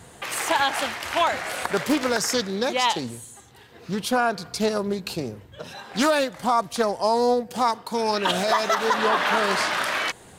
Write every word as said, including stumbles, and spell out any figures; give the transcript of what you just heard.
To us, of course. The people that's sitting next yes. to you. You trying to tell me, Kim, you ain't popped your own popcorn and had it in your purse?